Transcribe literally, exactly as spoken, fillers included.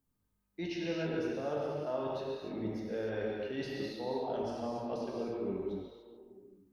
Each level starts out with a case to solve and some possible clues.